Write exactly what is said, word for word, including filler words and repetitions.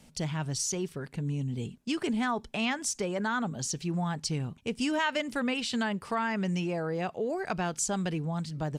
to have a safer community. You can help and stay anonymous if you want to. If you have information on crime in the area or about somebody wanted by the